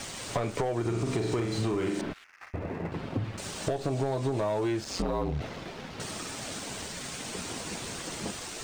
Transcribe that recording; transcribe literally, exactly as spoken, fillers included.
find probably the quickest way to do it. What I'm gonna do now is um,